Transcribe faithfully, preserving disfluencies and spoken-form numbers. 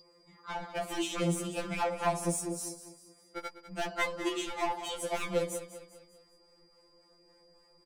efficiency in their processes, the completion of these habits